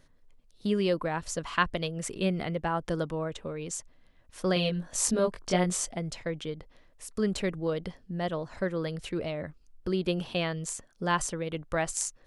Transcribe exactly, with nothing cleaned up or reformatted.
Heliographs of happenings in and about the laboratories. Flame, smoke dense and turgid, splintered wood, metal hurtling through air, bleeding hands, lacerated breasts,